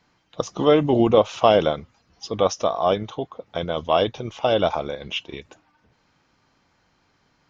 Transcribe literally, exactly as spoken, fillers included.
Das Gewölbe beruht auf Pfeilern, so dass der Eindruck einer weiten Pfeilerhalle entsteht.